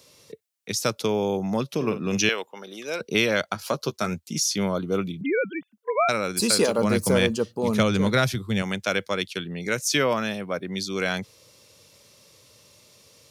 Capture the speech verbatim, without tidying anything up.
è stato molto longevo come leader e ha fatto tantissimo a livello di raddrizzare sì, sì, il Giappone come il, Giappone, il calo cioè. demografico, quindi aumentare parecchio l'immigrazione, varie misure anche